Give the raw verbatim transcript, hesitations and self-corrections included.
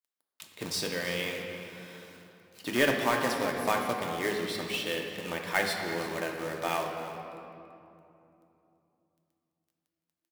considering, dude, he had a podcast for like five fucking years or some shit in like high school or whatever about